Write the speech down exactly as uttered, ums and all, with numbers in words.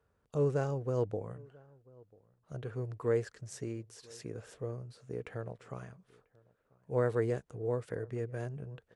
O thou well-born, unto whom grace concedes to see the thrones of the eternal triumph, or ever yet the warfare be abandoned,